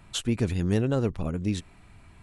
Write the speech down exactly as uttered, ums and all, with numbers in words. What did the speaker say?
speak of him in another part of these